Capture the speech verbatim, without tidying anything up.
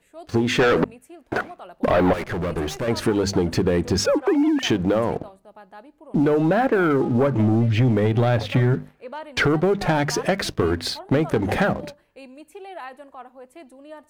Please share it. I'm Micah Weathers. Thanks for listening today to Something You Should Know. No matter what moves you made last year, TurboTax experts make them count.